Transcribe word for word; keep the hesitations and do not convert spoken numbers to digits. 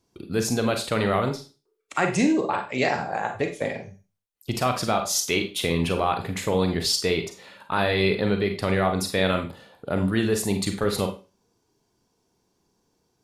Listen to much Tony Robbins? I do. I, yeah, big fan. He talks about state change a lot and controlling your state. I am a big Tony Robbins fan. I'm I'm re-listening to Personal